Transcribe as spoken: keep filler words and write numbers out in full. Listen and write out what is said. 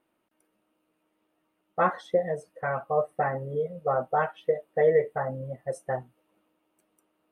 بخشی از کارها فنی و بخشی غیر فنی هستند.